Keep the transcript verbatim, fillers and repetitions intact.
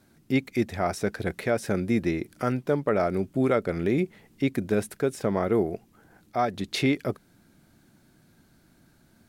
ਇੱਕ ਇਤਿਹਾਸਕ ਰੱਖਿਆ ਸੰਧੀ ਦੇ ਅੰਤਮ ਪੜਾਅ ਨੂੰ ਪੂਰਾ ਕਰਨ ਲਈ ਇੱਕ ਦਸਤਖਤ ਸਮਾਰੋਹ ਅੱਜ ਛੇ